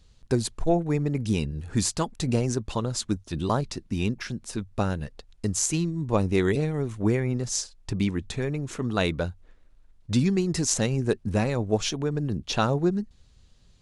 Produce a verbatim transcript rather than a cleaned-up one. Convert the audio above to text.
Those poor women again, who stopped to gaze upon us with delight at the entrance of Barnet, and seem by their air of weariness to be returning from labour. Do you mean to say that they are washerwomen and charwomen?